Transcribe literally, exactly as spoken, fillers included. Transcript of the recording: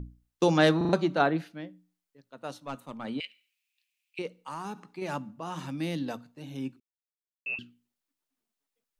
تو محبوبہ کی تعریف میں ایک قطع سے بات فرمائیے کہ آپ کے ابا ہمیں لگتے ہیں ایک